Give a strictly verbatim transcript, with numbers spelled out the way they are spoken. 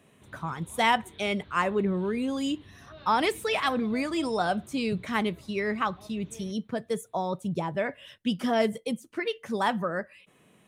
concept, and I would really honestly, I would really love to kind of hear how Q T put this all together because it's pretty clever.